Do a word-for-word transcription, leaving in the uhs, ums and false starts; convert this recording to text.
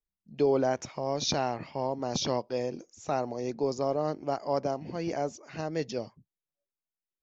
دولتها، شهرها، مشاغل، سرمایه‌گذاران و آدمهایی از همه جا